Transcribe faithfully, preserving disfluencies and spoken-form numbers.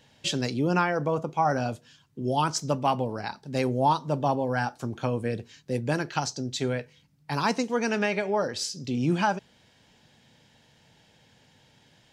that you and I are both a part of wants the bubble wrap. They want the bubble wrap from COVID. They've been accustomed to it, and I think we're going to make it worse. Do you have